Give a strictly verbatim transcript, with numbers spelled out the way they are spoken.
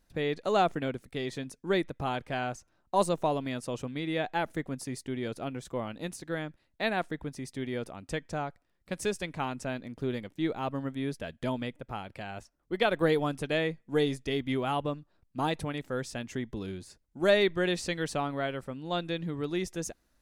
page, allow for notifications, rate the podcast. Also follow me on social media at Frequency Studios underscore on Instagram and at Frequency Studios on TikTok. Consistent content, including a few album reviews that don't make the podcast. We got a great one today, Ray's debut album, My twenty-first Century Blues. Ray, British singer-songwriter from London who released this